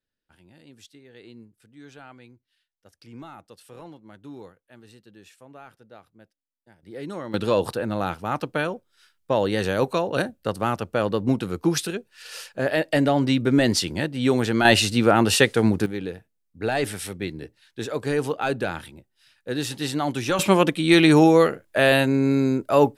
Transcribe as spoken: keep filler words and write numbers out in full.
Investeren in verduurzaming, dat klimaat, dat verandert maar door. En we zitten dus vandaag de dag met ja, die enorme droogte en een laag waterpeil. Paul, jij zei ook al, hè, dat waterpeil, dat moeten we koesteren. Uh, en, en dan die bemensing, hè, die jongens en meisjes die we aan de sector moeten willen blijven verbinden. Dus ook heel veel uitdagingen. Uh, dus het is een enthousiasme wat ik in jullie hoor. En ook